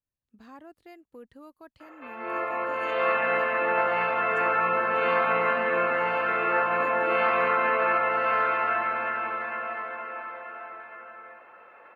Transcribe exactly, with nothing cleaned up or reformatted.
ᱵᱷᱟᱨᱚᱛ ᱨᱮᱱ ᱯᱟᱹᱴᱷᱩᱣᱟᱹ ᱠᱚ ᱴᱷᱮᱱ ᱱᱚᱝᱠᱟ ᱠᱟᱛᱮᱜ ᱮ ᱟᱹᱜᱩᱭᱮᱫ ᱠᱚᱣᱟ ᱡᱟᱦᱟᱸ ᱫᱚ ᱛᱟᱦᱮᱸ ᱠᱟᱱᱟ ᱢᱤᱫ ᱱᱟᱠᱷᱟ ᱫᱚ ᱯᱟᱹᱛᱭᱟᱹᱣ ᱟᱱ